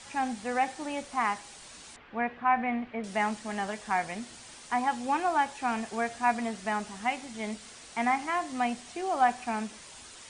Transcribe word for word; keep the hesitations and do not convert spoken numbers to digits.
electrons directly attack where carbon is bound to another carbon. I have one electron where carbon is bound to hydrogen, and I have my two electrons